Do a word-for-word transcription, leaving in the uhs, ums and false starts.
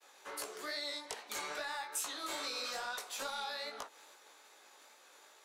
Bring you back to me, I've tried.